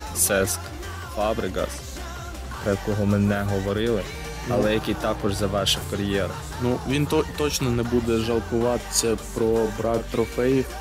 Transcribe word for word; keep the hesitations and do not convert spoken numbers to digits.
Сеск Фабрегас, про якого ми не говорили, але ну, який також завершив кар'єру. Ну, він то, точно не буде жалкуватися про брак трофеїв.